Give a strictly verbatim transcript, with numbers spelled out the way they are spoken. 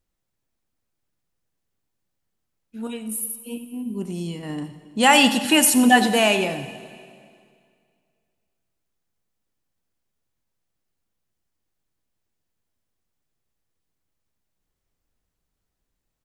Pois é, guria. E aí, o que que fez te mudar de ideia?